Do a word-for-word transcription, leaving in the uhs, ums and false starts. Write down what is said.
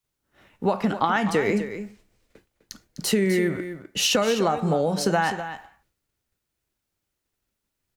What can, what can I, do I do to show, show love more, more so that, so that